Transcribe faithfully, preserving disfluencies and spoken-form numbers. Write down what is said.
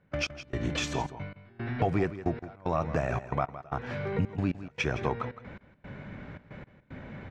Dedičstvo. Poviedku Karola D. Horváta. Nový začiatok.